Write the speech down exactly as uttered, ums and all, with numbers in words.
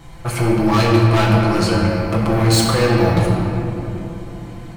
Blinded by the blizzard, the boy scrambled.